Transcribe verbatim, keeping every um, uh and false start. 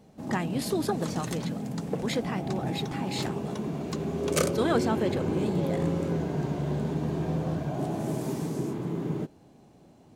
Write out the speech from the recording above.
敢于诉讼的消费者不是太多，而是太少了。总有消费者不愿意忍。